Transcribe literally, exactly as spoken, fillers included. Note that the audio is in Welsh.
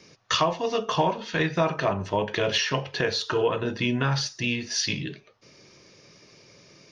Cafodd y corff ei ddarganfod ger siop Tesco yn y ddinas dydd Sul.